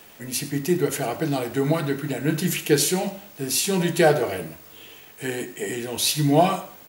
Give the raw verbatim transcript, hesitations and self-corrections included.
La municipalité doit faire appel dans les deux mois depuis la notification de la décision du T A de Rennes. Et, et dans six mois,